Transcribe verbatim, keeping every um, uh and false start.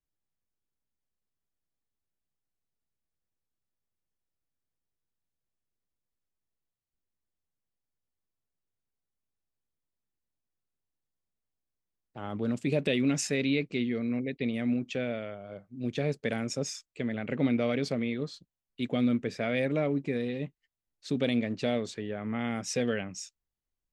Ah, bueno, fíjate, hay una serie que yo no le tenía mucha, muchas esperanzas, que me la han recomendado varios amigos, y cuando empecé a verla, uy, quedé súper enganchado. Se llama Severance.